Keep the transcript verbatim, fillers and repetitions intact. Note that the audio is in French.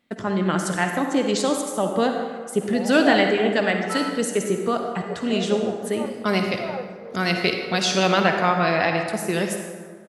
prendre mes mensurations. Il y a des choses qui sont pas... C'est plus dur dans l'intégrer comme habitude puisque c'est pas à tous les jours, tu sais. En effet. En effet. Moi, je suis vraiment d'accord avec toi. C'est vrai que